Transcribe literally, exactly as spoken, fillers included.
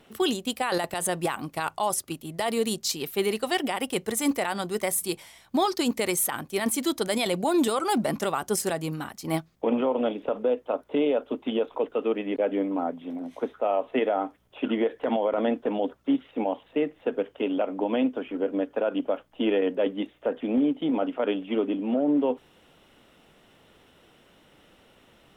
politica alla Casa Bianca. Ospiti Dario Ricci e Federico Vergari, che presenteranno due testi molto interessanti. Innanzitutto Daniele, buongiorno e ben trovato su Radio Immagine. Buongiorno Elisabetta, a te e a tutti gli ascoltatori di Radio Immagine. Questa sera ci divertiamo veramente moltissimo a Sezze, perché l'argomento ci permetterà di partire dagli Stati Uniti, ma di fare il giro del mondo